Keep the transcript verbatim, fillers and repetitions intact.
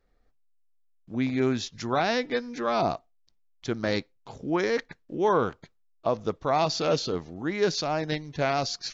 We use drag and drop to make quick work of the process of reassigning tasks